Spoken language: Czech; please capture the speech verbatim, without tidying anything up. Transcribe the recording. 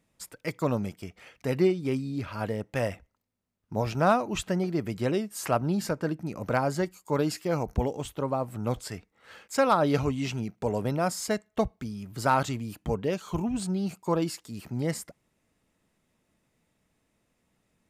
ekonomiky, tedy její H D P. Možná už jste někdy viděli slavný satelitní obrázek korejského poloostrova v noci. Celá jeho jižní polovina se topí v zářivých podech různých korejských měst